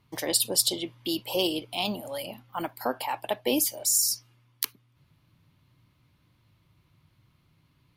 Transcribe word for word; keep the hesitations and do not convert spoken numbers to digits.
Interest was to be paid annually on a per capita basis.